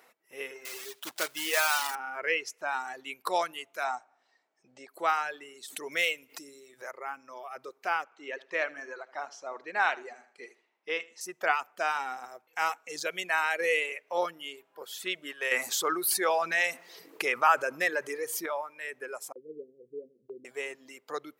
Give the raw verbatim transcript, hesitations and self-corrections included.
E, tuttavia resta l'incognita di quali strumenti verranno adottati al termine della cassa ordinaria, che, e si tratta a esaminare ogni possibile soluzione che vada nella direzione della salvaguardia dei livelli produttivi